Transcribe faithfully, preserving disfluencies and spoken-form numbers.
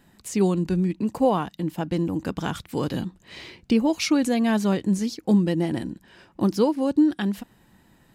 bemühten Chor in Verbindung gebracht wurde. Die Hochschulsänger sollten sich umbenennen. Und so wurden Anfang